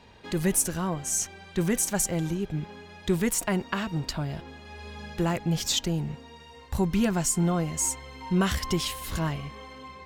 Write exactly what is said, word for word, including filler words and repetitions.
Du willst raus, du willst was erleben, du willst ein Abenteuer. Bleib nicht stehen, probier was Neues, mach dich frei.